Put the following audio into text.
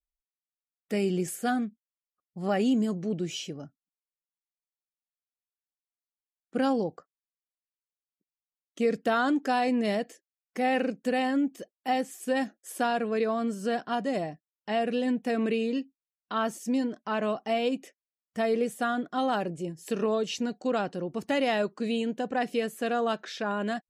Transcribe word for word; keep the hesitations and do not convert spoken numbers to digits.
Тайли-сан во имя будущего. Пролог. Киртан Кайнет, Кертрент Эссе Сарварионзе Аде, Эрлин Темриль, Асмин Ароэйт, Тайли-сан Аларди, срочно к куратору. Повторяю, Квинта профессора Лакшана